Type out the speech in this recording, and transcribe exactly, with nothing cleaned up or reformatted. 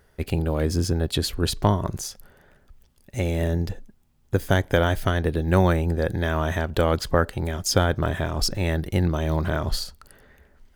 making noises and it just responds. And the fact that I find it annoying that now I have dogs barking outside my house and in my own house,